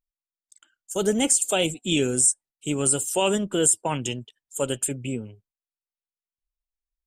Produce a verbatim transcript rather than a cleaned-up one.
For the next five years he was a foreign correspondent for the "Tribune".